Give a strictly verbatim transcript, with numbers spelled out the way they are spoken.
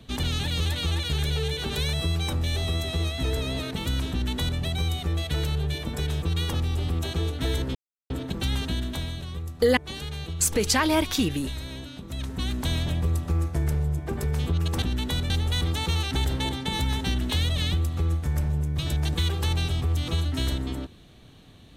La Speciale Archivi.